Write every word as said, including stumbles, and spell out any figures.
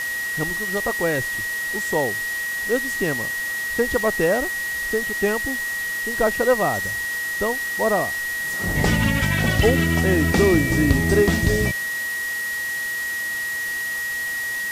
É a música do Jota Quest. O Sol. Mesmo esquema. Sente a batera, sente o tempo, encaixa a levada. Então, bora lá. Um, dois e três e...